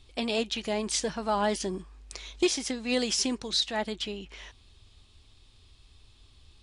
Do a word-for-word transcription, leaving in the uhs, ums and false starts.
an edge against the horizon. This is a really simple strategy.